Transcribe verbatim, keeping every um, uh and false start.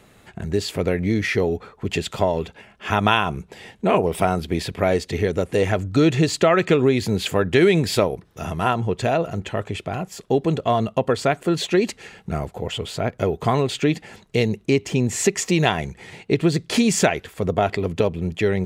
And this for their new show, which is called Hammam. Nor will fans be surprised to hear that they have good historical reasons for doing so. The Hammam Hotel and Turkish Baths opened on Upper Sackville Street, now of course O'Connell Street, in eighteen sixty-nine. It was a key site for the Battle of Dublin during